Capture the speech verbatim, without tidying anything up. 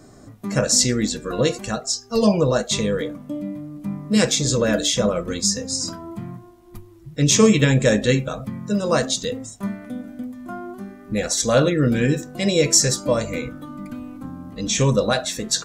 Cut a series of relief cuts along the latch area. Now chisel out a shallow recess. Ensure you don't go deeper than the latch depth. Now slowly remove any excess by hand. Ensure the latch fits